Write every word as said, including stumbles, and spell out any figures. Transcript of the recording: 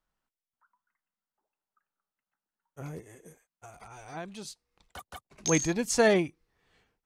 I, I, I'm just... Wait, did it say...